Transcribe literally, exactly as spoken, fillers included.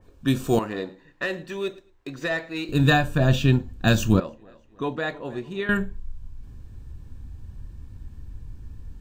beforehand and do it exactly in that fashion as well. Go back over here